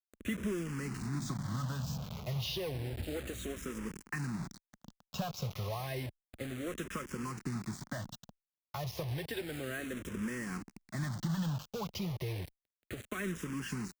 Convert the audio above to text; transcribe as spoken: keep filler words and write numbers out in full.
People make use of rivers and share water sources with animals. Taps are dry and water trucks are not being dispatched. I've submitted a memorandum to the mayor and have given him fourteen days to find solutions